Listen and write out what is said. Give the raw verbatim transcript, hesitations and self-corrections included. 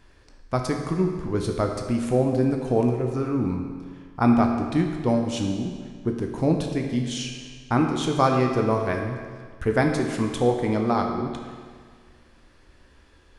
that a group was about to be formed in the corner of the room, and that the Duc d'Anjou, with the Comte de Guiche and the Chevalier de Lorraine, prevented from talking aloud,